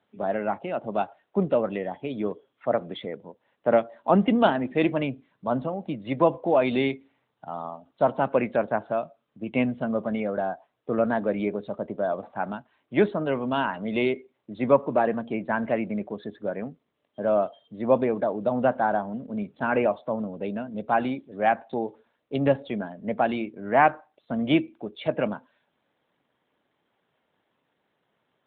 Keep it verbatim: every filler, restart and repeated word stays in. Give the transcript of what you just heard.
भएर राखे अथवा कुन तवरले राखे यो फरक विषय भयो। तर अन्तिममा हामी फेरि पनि भन्छौँ कि जिबबको अहिले चर्चा परिचर्चा छ, ब्रिटेनसँग पनि एउटा तुलना गरिएको छ कतिपय अवस्थामा। यो सन्दर्भमा हामीले जिबबको बारेमा केही जानकारी दिने कोसिस गर्यौं र जिबब एउटा उदाउँदा तारा हुन्, उनी चाँडै अस्ताउनु हुँदैन। नेपाली र्यापको इन्डस्ट्रीमा, नेपाली र्याप सङ्गीतको क्षेत्रमा